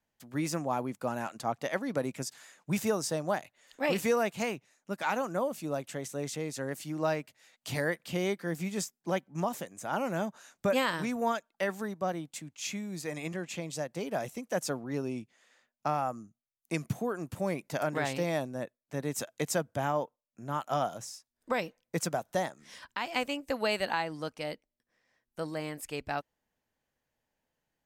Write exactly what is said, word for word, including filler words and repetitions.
the reason why we've gone out and talked to everybody, because we feel the same way. Right. We feel like, hey, look, I don't know if you like tres leches or if you like carrot cake or if you just like muffins. I don't know. But yeah. we want everybody to choose and interchange that data. I think that's a really um, important point to understand, right. that that it's it's about not us. Right. It's about them. I, I think the way that I look at the landscape out